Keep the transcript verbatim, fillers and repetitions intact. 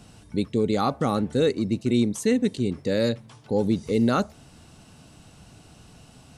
Victoria ප්‍රාන්ත ඉදිකිරීම් සේවකයන්ට Covid එන්නත්